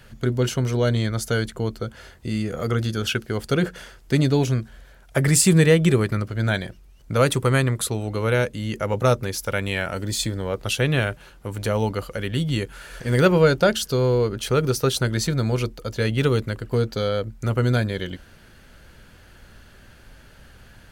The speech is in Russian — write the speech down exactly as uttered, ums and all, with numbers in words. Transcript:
при большом желании наставить кого-то и оградить от ошибки. Во-вторых, ты не должен агрессивно реагировать на напоминание. Давайте упомянем, к слову говоря, и об обратной стороне агрессивного отношения в диалогах о религии. Иногда бывает так, что человек достаточно агрессивно может отреагировать на какое-то напоминание о религии.